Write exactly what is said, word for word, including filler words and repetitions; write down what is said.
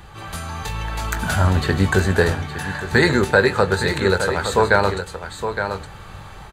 Úgyhogy itt az ideje. Végül pedig hadd beszéljünk életszabás szolgálat.